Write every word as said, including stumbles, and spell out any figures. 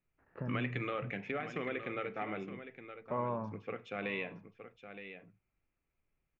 ملك كان النار، كان في واحد اسمه ملك النار اتعمل. بس ما اه اتفرجتش عليه يعني.